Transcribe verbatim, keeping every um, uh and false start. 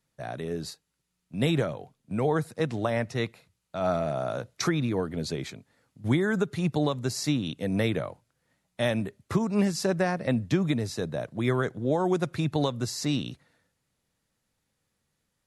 That is NATO, North Atlantic uh, Treaty Organization. We're the people of the sea in NATO. And Putin has said that, and Dugin has said that. We are at war with the people of the sea.